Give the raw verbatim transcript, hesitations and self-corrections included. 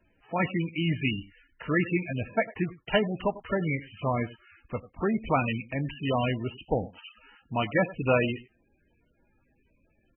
Fighting Easy, creating an effective tabletop training exercise for pre-planning M C I response. My guest today